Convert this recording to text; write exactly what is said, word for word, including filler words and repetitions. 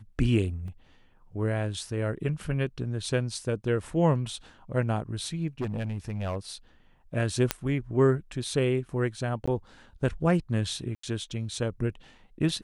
being, whereas they are infinite in the sense that their forms are not received in anything else, as if we were to say, for example, that whiteness, existing separate, is